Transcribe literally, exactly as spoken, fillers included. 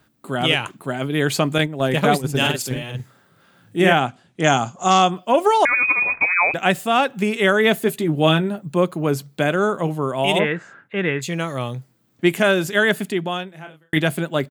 gravi- yeah. gravity or something. Like that, that was, was nuts, man. Yeah, yeah. yeah. Um, overall, I thought the Area fifty-one book was better overall. It is. It is. You're not wrong. Because Area fifty-one had a very definite like